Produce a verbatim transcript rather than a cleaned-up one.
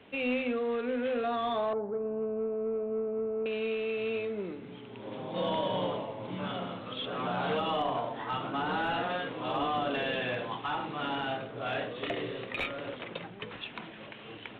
العظيم اللهم صل على محمد وآل محمد.